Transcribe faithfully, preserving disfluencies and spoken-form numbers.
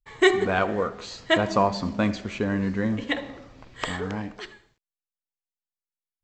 That works. That's awesome. Thanks for sharing your dream. Yeah. All right.